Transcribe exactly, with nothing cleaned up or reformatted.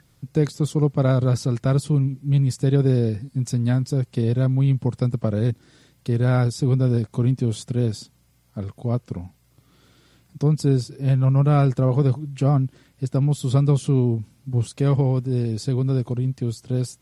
Un texto solo para resaltar su ministerio de enseñanza que era muy importante para él, que era segunda de Corintios tres al cuatro. Entonces, en honor al trabajo de John, estamos usando su bosquejo de segunda de Corintios tres